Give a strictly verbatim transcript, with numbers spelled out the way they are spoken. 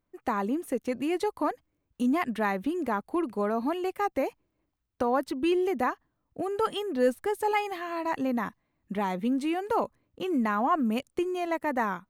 ᱛᱟᱹᱞᱤᱢ ᱥᱮᱪᱮᱫᱤᱭᱟᱹ ᱡᱚᱠᱷᱚᱱ ᱤᱧᱟᱹᱜ ᱰᱨᱟᱭᱵᱷᱤᱝ ᱜᱟᱹᱠᱷᱩᱲ ᱜᱚᱲᱦᱚᱱ ᱞᱮᱠᱟᱛᱮ ᱛᱚᱡᱼᱵᱤᱞ ᱞᱮᱫᱟ ᱩᱱᱫᱚ ᱤᱧ ᱨᱟᱹᱥᱠᱟᱹ ᱥᱟᱞᱟᱜ ᱤᱧ ᱦᱟᱦᱟᱲᱟᱜ ᱞᱮᱱᱟ ᱾ ᱰᱨᱟᱭᱵᱷᱤᱝ ᱡᱤᱭᱚᱱ ᱫᱚ ᱤᱧ ᱱᱟᱣᱟ ᱢᱮᱫ ᱛᱤᱧ ᱧᱮᱞ ᱟᱠᱟᱫᱟ ᱾